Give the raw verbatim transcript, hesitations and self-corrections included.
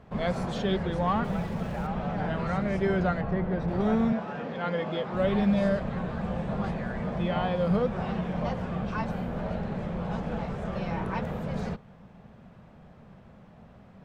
That's the shape we want. And then what I'm going to do is I'm going to take this loon and I'm going to get right in there, the eye of the hook.